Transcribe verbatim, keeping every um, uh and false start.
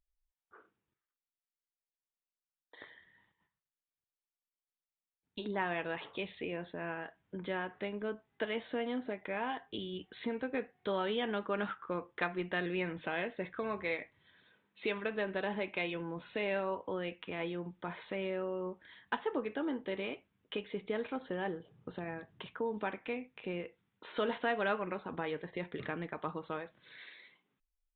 Y la verdad es que sí, o sea, ya tengo tres años acá y siento que todavía no conozco Capital bien, ¿sabes? Es como que siempre te enteras de que hay un museo o de que hay un paseo. Hace poquito me enteré que existía el Rosedal, o sea, que es como un parque que solo está decorado con rosas. Va, yo te estoy explicando y capaz vos sabes.